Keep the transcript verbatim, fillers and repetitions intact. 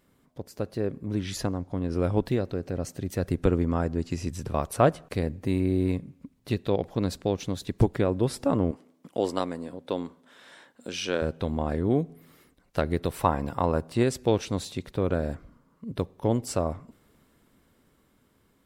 V podstate blíži sa nám koniec lehoty a to je teraz tridsiateho prvého mája dvetisícdvadsať, kedy tieto obchodné spoločnosti, pokiaľ dostanú oznámenie o tom, že to majú, tak je to fajn. Ale tie spoločnosti, ktoré do konca